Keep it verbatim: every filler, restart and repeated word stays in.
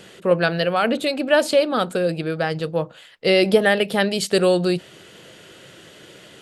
problemleri vardı. Çünkü biraz şey mantığı gibi bence bu. Eee, genelde kendi işleri olduğu